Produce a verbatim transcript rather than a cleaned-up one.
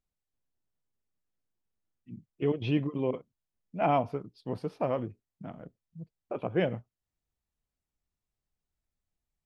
Eu digo. lo- Não, você você sabe. Não, é- tá tá vendo?